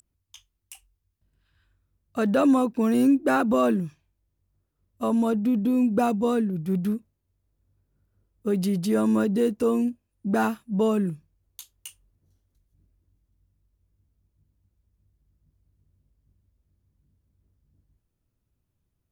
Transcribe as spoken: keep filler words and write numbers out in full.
ọ̀dọ́mọkùnrin ń gbá bọ́ọ̀lù ọmọ dúdú ń gbá bọ́ọ̀lù dúdú òjijì ọmọdé tó ń gbá bọ́ọ̀lù